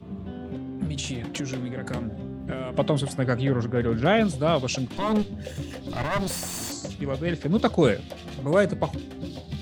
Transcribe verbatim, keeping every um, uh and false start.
мячи чужим игрокам. Потом, собственно, как Юра уже говорил, Giants, да, Вашингтон, Рамс, Филадельфия. Ну, такое. Бывает и похуже.